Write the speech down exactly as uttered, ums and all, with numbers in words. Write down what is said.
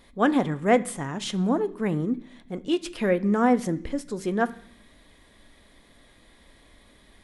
One had a red sash and one a green, and each carried knives and pistols enough